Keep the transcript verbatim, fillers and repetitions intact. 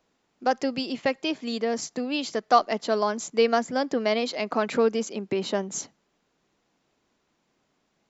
But to be effective leaders, to reach the top echelons, they must learn to manage and control this impatience.